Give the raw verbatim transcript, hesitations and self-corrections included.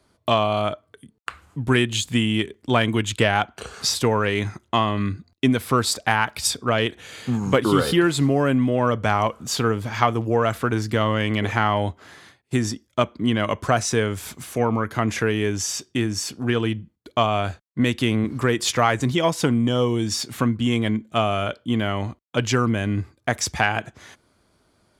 uh, bridge the language gap story um, in the first act, right? But he right. hears more and more about sort of how the war effort is going and how his uh, you know oppressive former country is is really uh, making great strides, and he also knows from being an uh, you know a German expat